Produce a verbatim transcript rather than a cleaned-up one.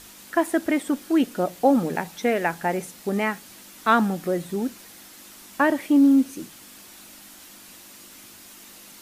ca să presupui că omul acela care spunea "am văzut" ar fi mințit.